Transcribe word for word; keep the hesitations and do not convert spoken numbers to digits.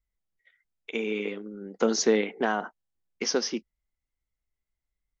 Eh, entonces, nada, eso sí.